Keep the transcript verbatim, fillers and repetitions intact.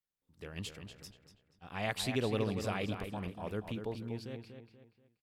their instrument. I actually get a little anxiety performing other people's music